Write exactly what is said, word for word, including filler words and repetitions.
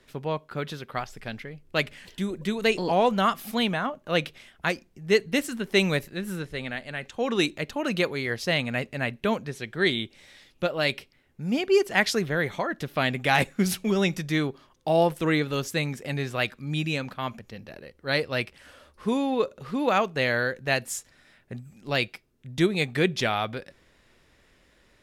football coaches across the country? Like, do do they all not flame out? Like, I th- this is the thing with this is the thing, and I and I totally I totally get what you're saying, and I and I don't disagree, but like maybe it's actually very hard to find a guy who's willing to do all three of those things and is like medium competent at it, right? Like, who who out there that's like doing a good job?